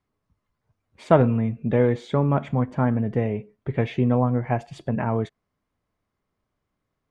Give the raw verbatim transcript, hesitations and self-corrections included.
Suddenly, there is so much more time in a day, because she no longer has to spend hours